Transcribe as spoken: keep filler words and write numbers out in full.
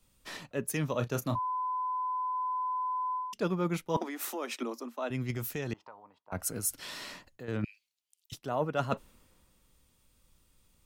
Erzählen wir euch das noch. Darüber gesprochen, wie furchtlos und vor allen Dingen wie gefährlich der Honigdachs ist. Ähm, ich glaube, da habt